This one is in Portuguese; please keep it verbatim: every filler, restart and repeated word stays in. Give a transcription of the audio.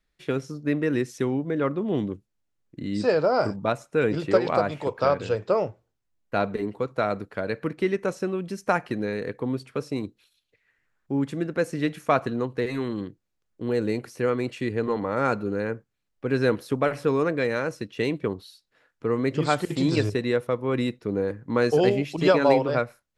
chances do Dembélé ser o melhor do mundo. E por Será? Ele bastante, tá, eu ele tá bem acho, cotado já cara. então? Tá bem cotado, cara. É porque ele tá sendo o destaque, né? É como se, tipo assim, o time do P S G, de fato, ele não tem um, um elenco extremamente renomado, né? Por exemplo, se o Barcelona ganhasse Champions, provavelmente o Isso que eu ia te Rafinha dizer. seria favorito, né? Mas a Ou gente o tem, além Yamal, do né? Rafinha.